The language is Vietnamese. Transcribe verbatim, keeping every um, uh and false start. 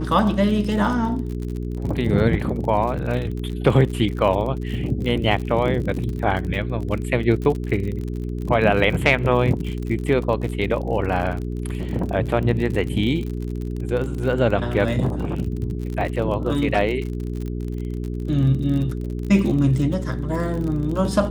có những cái cái đó không? Thì người thì không có, tôi chỉ có nghe nhạc thôi, và thỉnh thoảng nếu mà muốn xem YouTube thì gọi là lén xem thôi, chứ chưa có cái chế độ là uh, cho nhân viên giải trí giữa giữa giờ làm à, việc. Tại chưa có cơ chế ừ. đấy. Ừ, ừ. Cái của mình thì nó thẳng ra nó sắp